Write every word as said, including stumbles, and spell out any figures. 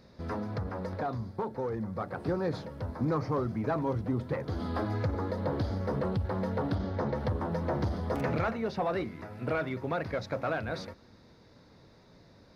Tampoco en vacaciones nos olvidamos de usted. Ràdio Sabadell, Ràdio Comarques Catalanes,